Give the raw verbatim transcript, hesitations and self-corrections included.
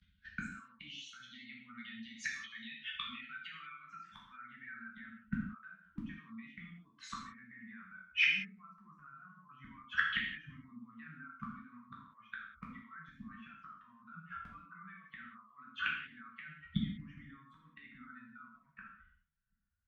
ish stajga ega bo'lmagan keksa yoshdagi va mehnatga layoqatsiz fuqarolarga beriladigan daromadi uch yuz o'n besh ming o'ttiz so'm etib belgilandi. Shuningdek, mazkur sanadan xorijga olib chiqib ketish mumkin bo'lgan naqd valyuta miqdori oshdi. Unga ko'ra, jismoniy shaxslar tomonidan olib kirilayotgan va olib chiqib ketilayotgan yetmish million so'm ekvivalentidan ortdi.